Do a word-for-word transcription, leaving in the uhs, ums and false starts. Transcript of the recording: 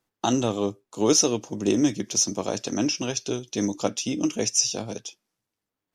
Andere, größere Probleme gibt es im Bereich der Menschenrechte, Demokratie und Rechtssicherheit.